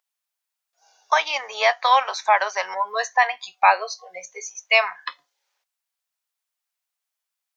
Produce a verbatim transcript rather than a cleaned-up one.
Hoy en día todos los faros del mundo están equipados con este sistema.